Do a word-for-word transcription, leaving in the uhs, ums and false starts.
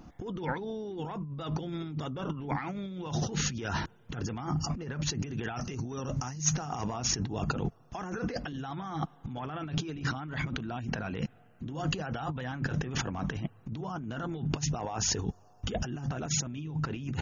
उदऊ रब्बकुम तदर्रुअन व खुफिया। तर्जुमा, अपने रब से गिड़गिड़ाते हुए और आहिस्ता आवाज से दुआ करो। और हजरत अल्लामा मौलाना नकी अली खान रहमतुल्लाहि तआला अलैह दुआ के आदाब बयान करते हुए फरमाते हैं, दुआ नरम और पस्त आवाज से हो कि अल्लाह ताला समी और करीब है।